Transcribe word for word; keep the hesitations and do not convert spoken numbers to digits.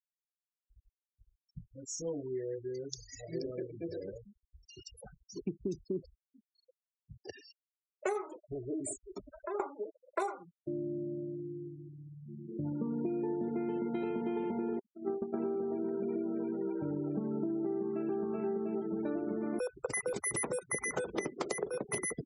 That's so weird, dude.